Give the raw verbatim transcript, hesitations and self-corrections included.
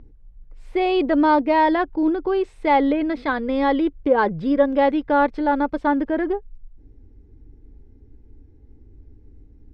स्हेई दमागै आह्ला कु'न कोई सैल्ले नशानें आह्ली प्याजी रंगै दी कार चलाना पसंद करग?